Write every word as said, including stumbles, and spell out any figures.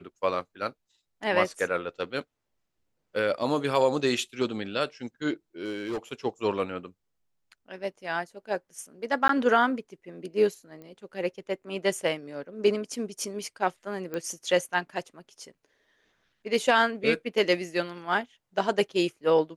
falan filan. Evet. Maskelerle tabii. Ee, ama bir havamı değiştiriyordum illa. Çünkü e, yoksa çok zorlanıyordum. Evet ya, çok haklısın. Bir de ben duran bir tipim, biliyorsun, hani çok hareket etmeyi de sevmiyorum. Benim için biçilmiş kaftan hani böyle stresten kaçmak için. Bir de şu an Evet, büyük bir televizyonum var. Daha da keyifli oldu